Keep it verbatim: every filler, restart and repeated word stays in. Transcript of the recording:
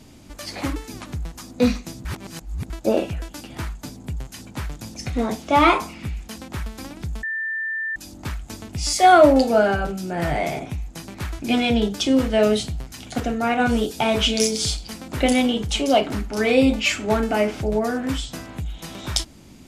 It's kind of, eh, there we go. It's kind of like that. So, um, uh, you're gonna need two of those. Put them right on the edges. We're gonna need two like bridge one by fours.